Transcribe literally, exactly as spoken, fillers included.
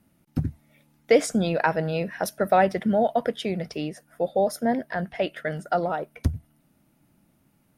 This new avenue has provided more opportunities for horsemen and patrons alike.